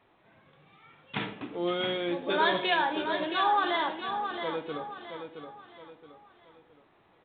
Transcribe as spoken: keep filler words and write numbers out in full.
ओए चलो चलो चलो चलो चलो चलो चलो